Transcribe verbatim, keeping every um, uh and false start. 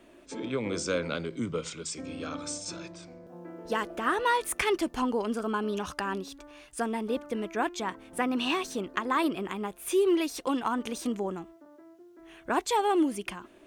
Für Junggesellen eine überflüssige Jahreszeit. Ja, damals kannte Pongo unsere Mami noch gar nicht, sondern lebte mit Roger, seinem Herrchen, allein in einer ziemlich unordentlichen Wohnung. Roger war Musiker